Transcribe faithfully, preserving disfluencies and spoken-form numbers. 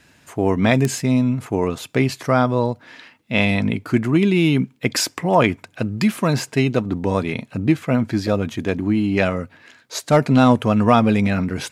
for medicine, for space travel, and it could really exploit a different state of the body, a different physiology that we are starting now to unraveling and understand.